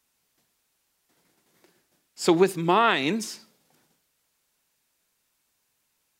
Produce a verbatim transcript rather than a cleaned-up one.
So with minds,